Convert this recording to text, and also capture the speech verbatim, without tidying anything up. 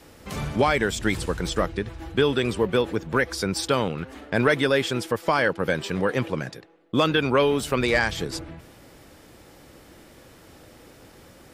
Wider streets were constructed, buildings were built with bricks and stone, and regulations for fire prevention were implemented. London rose from the ashes,